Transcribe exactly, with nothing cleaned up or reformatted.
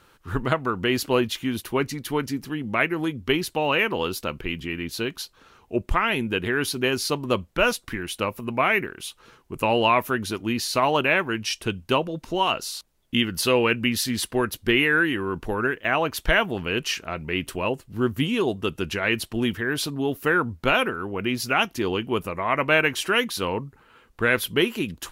Remember, Baseball H Q's twenty twenty-three Minor League Baseball analyst on page eighty-six opined that Harrison has some of the best pure stuff in the minors, with all offerings at least solid average to double plus. Even so, N B C Sports Bay Area reporter Alex Pavlovich on May twelfth revealed that the Giants believe Harrison will fare better when he's not dealing with an automatic strike zone, perhaps making